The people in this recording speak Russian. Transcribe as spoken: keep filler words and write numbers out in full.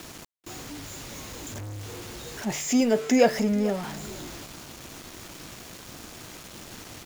афина ты охренела